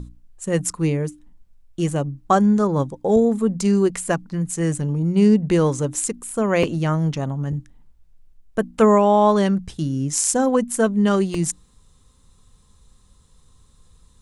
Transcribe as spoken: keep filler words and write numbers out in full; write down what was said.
said Squeers, is a bundle of overdue acceptances and renewed bills of six or eight young gentlemen. But they're all M Ps, so it's of no use